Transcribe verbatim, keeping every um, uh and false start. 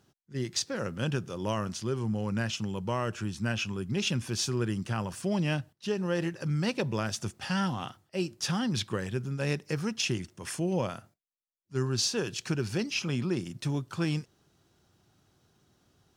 The experiment at the Lawrence Livermore National Laboratory's National Ignition Facility in California generated a megablast of power, eight times greater than they had ever achieved before. The research could eventually lead to a clean